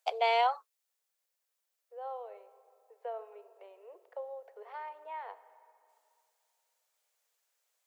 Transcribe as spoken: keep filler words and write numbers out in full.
Bạn nào? Rồi, giờ mình đến câu thứ hai nha.